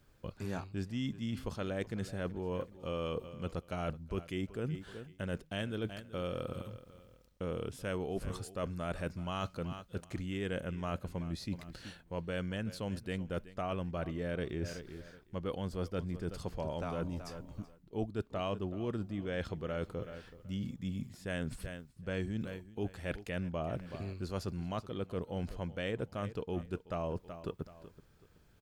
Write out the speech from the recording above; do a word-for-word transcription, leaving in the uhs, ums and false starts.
Ja. Dus die, die vergelijkenissen hebben we uh, met elkaar bekeken. En uiteindelijk uh, uh, zijn we overgestapt naar het maken, het creëren en maken van muziek. Waarbij men soms denkt dat taal een barrière is. Maar bij ons was dat niet het geval. Omdat niet. Ook de taal, de woorden die wij gebruiken, die, die zijn bij hun ook herkenbaar. Dus was het makkelijker om van beide kanten ook de taal te,